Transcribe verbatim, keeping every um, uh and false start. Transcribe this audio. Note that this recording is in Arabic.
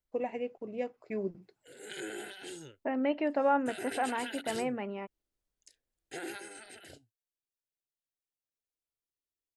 كل حاجة يكون ليها قيود. فاهماكي وطبعا متفقة معاكي تماما يعني.